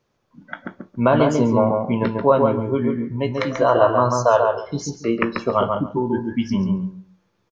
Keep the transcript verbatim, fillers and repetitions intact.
Malaisément, une poigne velue maîtrisa la main sale crispée sur un couteau de cuisine.